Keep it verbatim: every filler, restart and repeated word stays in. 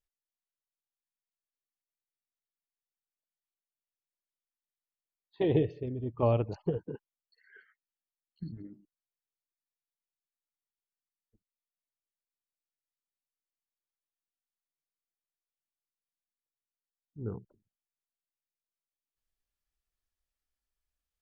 Sì, sì, mi ricordo. Mm. No.